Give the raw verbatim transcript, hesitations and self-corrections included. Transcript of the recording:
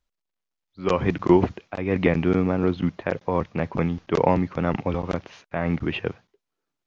زاهد گفت اگر گندم من را زودتر آرد نکنی دعا میکنم الاغت سنگ بشود.